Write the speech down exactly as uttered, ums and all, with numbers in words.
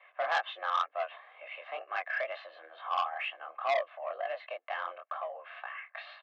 Perhaps not, but if you think my criticism is harsh and uncalled for, let us get down to cold facts.